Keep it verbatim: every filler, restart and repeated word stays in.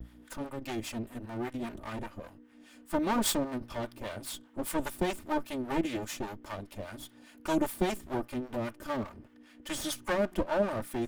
congregation in Meridian, Idaho. For more sermon podcasts, or for the Faith Working Radio Show podcast, go to faith working dot com. To subscribe to all our Faith